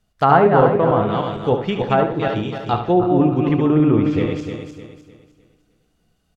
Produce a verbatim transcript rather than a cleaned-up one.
তাই বৰ্তমান কফি খাই উঠি আকৌ ঊল গুঠিবলৈ লৈছে।